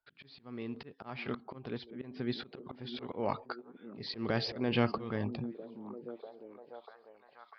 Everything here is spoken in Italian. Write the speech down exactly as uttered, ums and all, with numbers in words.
Successivamente, Ash racconta l'esperienza vissuta al professor Oak, che sembra esserne già al corrente.